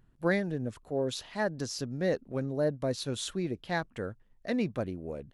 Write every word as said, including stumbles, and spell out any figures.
Brandon, of course, had to submit when led by so sweet a captor. Anybody would.